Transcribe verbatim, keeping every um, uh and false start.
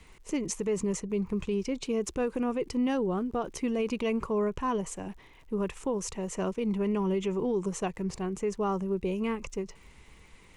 Since the business had been completed, she had spoken of it to no one but to Lady Glencora Palliser, who had forced herself into a knowledge of all the circumstances while they were being acted.